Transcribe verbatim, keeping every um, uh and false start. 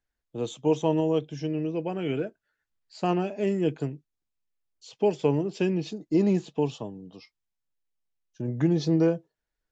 Mesela spor salonu olarak düşündüğümüzde bana göre sana en yakın spor salonu senin için en iyi spor salonudur. Çünkü gün içinde